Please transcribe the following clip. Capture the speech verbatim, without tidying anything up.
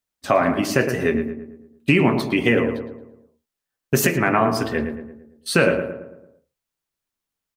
time he said to him, "Do you want to be healed?" The sick man answered him, "Sir,